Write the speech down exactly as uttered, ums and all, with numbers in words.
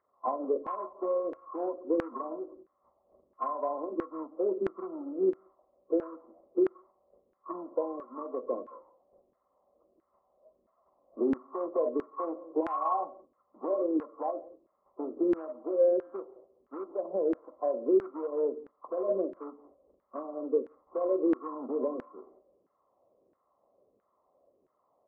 on the outgoing short wavelength of one hundred forty-three point six two five megaseconds. The state of the first law during the flight is being observed with the help of radio, telemetric, and television devices.